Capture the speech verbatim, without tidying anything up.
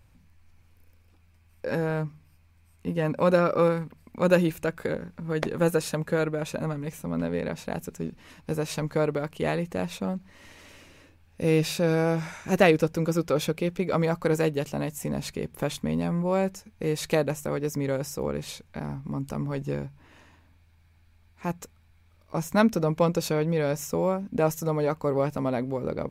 Ö, igen, oda, ö, oda hívtak, ö, hogy vezessem körbe, nem emlékszem a nevére a srácot, hogy vezessem körbe a kiállításon. És ö, hát eljutottunk az utolsó képig, ami akkor az egyetlen egy színes kép festményem volt, és kérdezte, hogy ez miről szól, és ö, mondtam, hogy ö, hát azt nem tudom pontosan, hogy miről szól, de azt tudom, hogy akkor voltam a legboldogabb.